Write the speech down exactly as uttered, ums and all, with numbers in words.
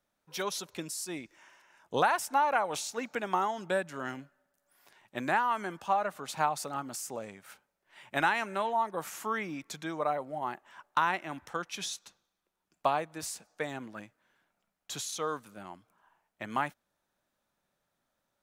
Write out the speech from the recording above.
Joseph can see. Last night I was sleeping in my own bedroom, and now I'm in Potiphar's house and I'm a slave. And I am no longer free to do what I want. I am purchased by this family to serve them. And my